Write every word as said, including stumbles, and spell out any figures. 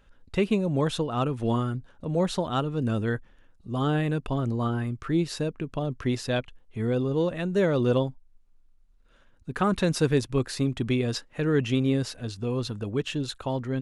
taking a morsel out of one, a morsel out of another, line upon line, precept upon precept, here a little and there a little. The contents of his book seem to be as heterogeneous as those of the witch's cauldron